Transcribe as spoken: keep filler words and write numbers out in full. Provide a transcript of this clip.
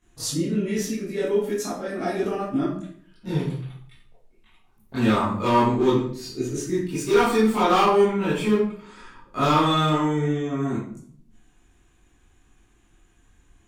zwiebelmäßigen Dialogwitz haben wir ihn eingedonnert, ne? Ja, ähm, und es, es, geht, es geht auf jeden Fall darum, der Typ, ähm,